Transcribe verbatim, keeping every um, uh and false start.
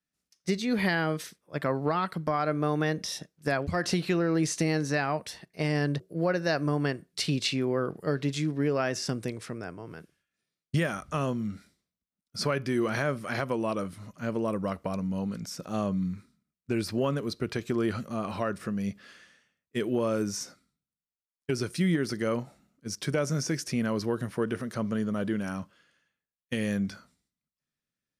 Did you have like a rock bottom moment that particularly stands out? And what did that moment teach you, or or did you realize something from that moment? Yeah. Um, so I do. I have I have a lot of I have a lot of rock bottom moments. Um, there's one that was particularly uh, hard for me. It was it was a few years ago. It's two thousand sixteen. I was working for a different company than I do now, and